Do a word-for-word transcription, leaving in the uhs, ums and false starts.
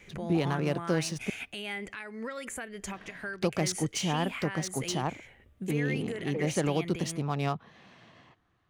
bien abiertos. Este... Toca escuchar, toca escuchar y, y desde luego tu testimonio